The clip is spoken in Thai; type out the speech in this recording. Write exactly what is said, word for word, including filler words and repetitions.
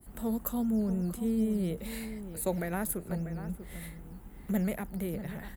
เพราะว่าข้อมูลที่ส่งไปล่าสุดมันมันไม่อัปเดตนะคะ